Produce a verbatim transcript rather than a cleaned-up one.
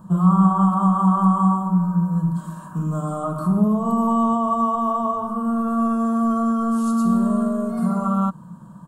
na głowę ścieka.